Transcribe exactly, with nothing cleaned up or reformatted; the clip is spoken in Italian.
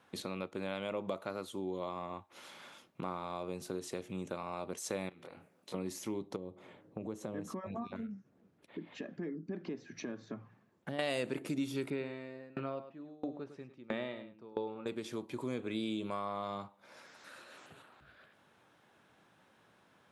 Mi sono andato a prendere la mia roba a casa sua, ma penso che sia finita per sempre. Sono distrutto con questa E come messaggio. mai? Cioè, per- perché è successo? Eh, perché dice che non aveva più quel sentimento, non le piacevo più come prima.